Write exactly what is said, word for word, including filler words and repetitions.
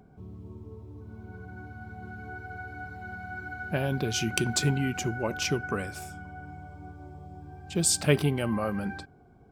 And as you continue to watch your breath, just taking a moment